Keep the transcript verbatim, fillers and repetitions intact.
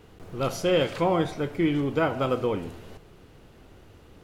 La serre, quand est-ce que vous dardez dans la donne?